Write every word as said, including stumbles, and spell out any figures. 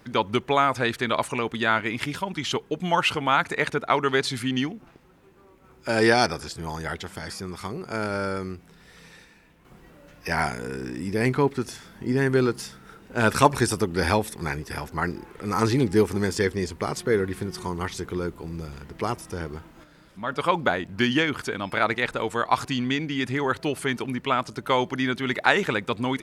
dat De Plaat heeft in de afgelopen jaren een gigantische opmars gemaakt. Echt het ouderwetse vinyl. Uh, ja, dat is nu al een jaartje of vijftien aan de gang. Uh, ja, uh, iedereen koopt het. Iedereen wil het. Uh, het grappige is dat ook de helft, nou niet de helft, maar een aanzienlijk deel van de mensen heeft niet eens een plaatspeler. Die vindt het gewoon hartstikke leuk om de, de platen te hebben. Maar toch ook bij de jeugd. En dan praat ik echt over achttien min die het heel erg tof vindt om die platen te kopen. Die natuurlijk eigenlijk dat nooit